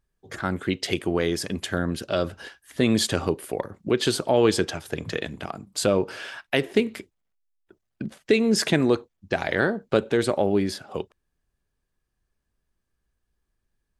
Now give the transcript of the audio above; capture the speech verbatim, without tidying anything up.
concrete takeaways in terms of things to hope for, which is always a tough thing to end on. So I think things can look dire, but there's always hope.